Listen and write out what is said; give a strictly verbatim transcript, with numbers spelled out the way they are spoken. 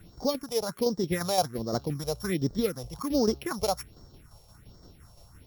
quanto dei racconti che emergono dalla combinazione di più elementi comuni che un braccio